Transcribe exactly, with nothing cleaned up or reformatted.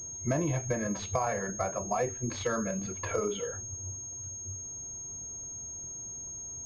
Many have been inspired by the life and sermons of Tozer.